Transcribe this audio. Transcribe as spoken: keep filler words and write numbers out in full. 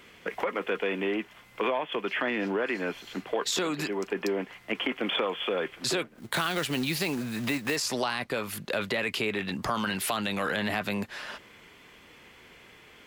equipment that they need, but also the training and readiness. It's important so to do what they do and, and keep themselves safe. So, Congressman, you think th- this lack of, of dedicated and permanent funding or and having